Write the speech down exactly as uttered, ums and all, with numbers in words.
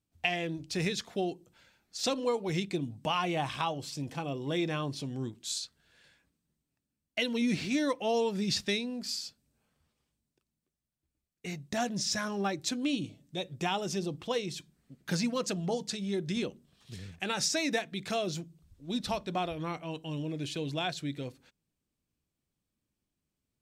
and to his quote, somewhere where he can buy a house and kind of lay down some roots. And when you hear all of these things, it doesn't sound like, to me, that Dallas is a place, because he wants a multi-year deal. Yeah. And I say that because we talked about it on, our, on one of the shows last week of